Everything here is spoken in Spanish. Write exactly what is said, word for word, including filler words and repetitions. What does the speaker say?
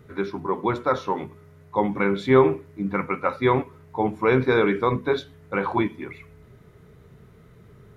de su propuesta son comprensión, interpretación, confluencia de horizontes, prejuicios.